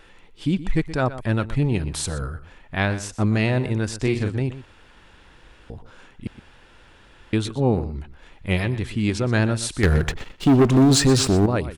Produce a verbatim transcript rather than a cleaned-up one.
He picked up an opinion, sir, as a man in a state of nature, his own, and if he is a man of spirit, he would lose his life